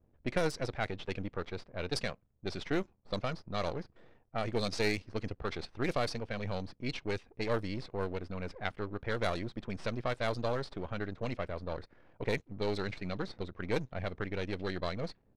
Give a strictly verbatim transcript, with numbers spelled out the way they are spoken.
because as a package they can be purchased at a discount. This is true sometimes, not always. Uh, he goes on to say he's looking to purchase three to five single-family homes, each with A R Vs, or what is known as after-repair values, between seventy-five thousand dollars to one hundred twenty-five thousand dollars. Okay, those are interesting numbers. Those are pretty good. I have a pretty good idea of where you're buying those.